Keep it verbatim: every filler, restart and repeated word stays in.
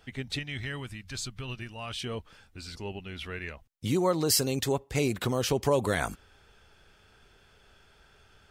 We continue here with the Disability Law Show. This is Global News Radio. You are listening to a paid commercial program.